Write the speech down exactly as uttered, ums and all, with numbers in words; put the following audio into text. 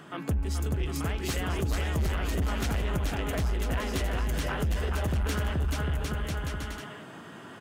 I'm put this stupid mic down, down, down. I'm tired, I'm tired, I'm tired.